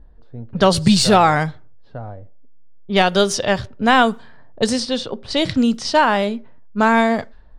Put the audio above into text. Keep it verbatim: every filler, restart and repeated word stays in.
Dat, vind ik dat is bizar. Saai. saai. Ja, dat is echt... Nou, het is dus op zich niet saai, maar